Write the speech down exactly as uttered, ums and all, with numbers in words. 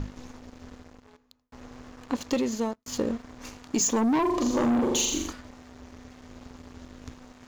авторизация и сломал позвоночник.